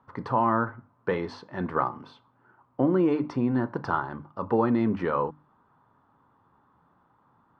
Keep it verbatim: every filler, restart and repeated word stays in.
guitar, bass, and drums. Only eighteen at the time, a boy named Joe